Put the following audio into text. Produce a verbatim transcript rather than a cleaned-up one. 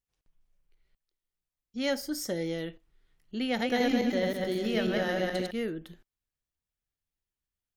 Jesus säger: leta inte efter genvägar till Gud.